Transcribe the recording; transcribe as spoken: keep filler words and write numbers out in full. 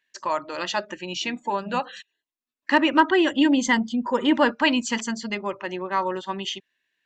scordo, la chat finisce in fondo, capi- ma poi io, io mi sento in colpa, io poi, poi inizia il senso di colpa, dico cavolo, sono amici